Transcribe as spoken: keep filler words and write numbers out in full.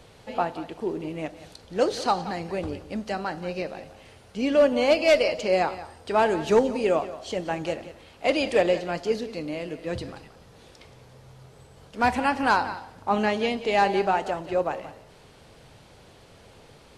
party to cool in it. Low sound nine gwenny, imtama negeva. Dilo negate at hair, Javaru, Jobiro, Shentanget. Eddie to allege my Jesuit in a Lupiojiman. Makanakana, on a yen tea liba jam jobare.